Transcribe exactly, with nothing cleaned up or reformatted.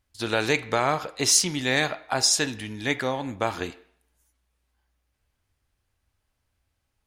de la Legbar est similaire à celle d'une Leghorn barrée.